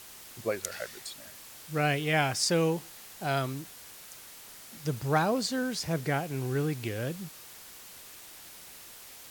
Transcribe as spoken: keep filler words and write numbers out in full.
Blazar hybrid snare. Right, yeah. So um, the browsers have gotten really good